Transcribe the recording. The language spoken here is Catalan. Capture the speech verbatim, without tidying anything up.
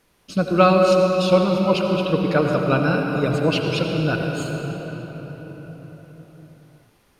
Els naturals són els boscos tropicals de plana i els boscos secundaris.